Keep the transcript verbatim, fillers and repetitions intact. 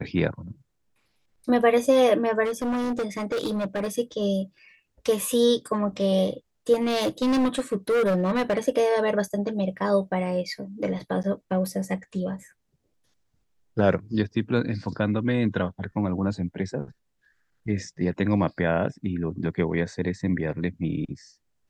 hierro, ¿no? Me parece, me parece muy interesante y me parece que, que sí, como que tiene, tiene mucho futuro, ¿no? Me parece que debe haber bastante mercado para eso, de las pausa- pausas activas. Claro, yo estoy pla- enfocándome en trabajar con algunas empresas. Este, ya tengo mapeadas y lo, lo que voy a hacer es enviarles mis,